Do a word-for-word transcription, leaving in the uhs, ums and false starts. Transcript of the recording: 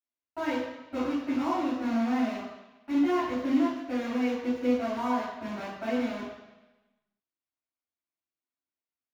Right, but we can always run away, and that is a much better way to save our lives than by fighting.